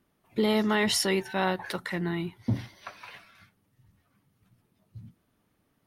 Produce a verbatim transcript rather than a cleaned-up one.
Ble mae'r swyddfa docynnau?